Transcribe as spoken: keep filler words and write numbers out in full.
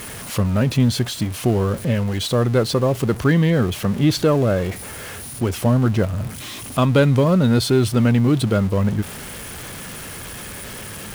from nineteen sixty-four, and we started that set off with the Premiers from East L A with Farmer John. I'm Ben Vaughn, and this is The Many Moods of Ben Vaughn.